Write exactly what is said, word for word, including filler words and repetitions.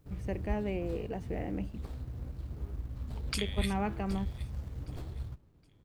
cerca de la Ciudad de México, de Ok. Cuernavaca más.